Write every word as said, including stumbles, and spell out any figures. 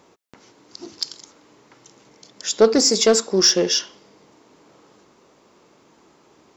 что ты сейчас кушаешь